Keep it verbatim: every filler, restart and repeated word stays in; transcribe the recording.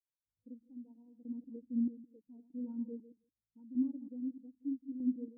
Кыргызстандагы азыр маселесин мурунтуп талкууланды. Адымар Жамиш Башкин келген жолу